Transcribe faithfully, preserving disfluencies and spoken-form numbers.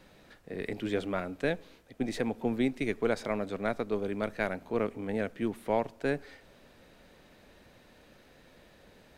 eh, entusiasmante e quindi siamo convinti che quella sarà una giornata dove rimarcare ancora in maniera più forte